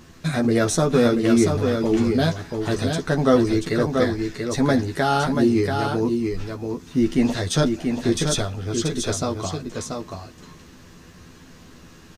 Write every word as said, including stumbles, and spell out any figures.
係咪又收到有議員嘅報員呢？係提出根據會議記錄嘅。請問而家議員有冇議員有冇意見提出？意見提出場有出呢個修改？